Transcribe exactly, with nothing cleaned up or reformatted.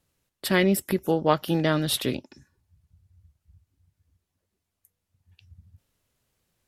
Chinese people walking down the street.